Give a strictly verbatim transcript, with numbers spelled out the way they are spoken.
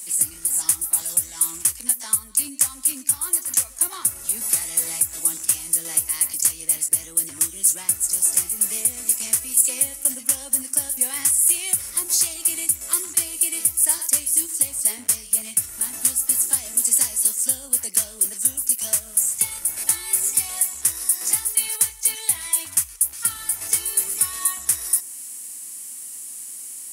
You're singing the song, follow along, kicking the thong, ding dong, King Kong at the door. Come on. You got it like the one candlelight. I can tell you that it's better when the mood is right. Still standing there, you can't be scared from the rub in the club. Your ass is here. I'm shaking it, I'm baking it, saute, souffle, flambeing it. My groove spits fire with your size so slow with the go and the groove to close. Step by step, tell me what you like. Hard to not.